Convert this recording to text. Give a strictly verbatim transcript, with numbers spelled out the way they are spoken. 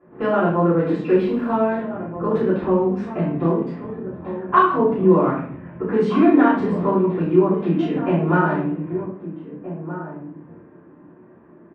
fill out a voter registration card, go to the polls and vote. I hope you are, because you're not just voting for your future and mine.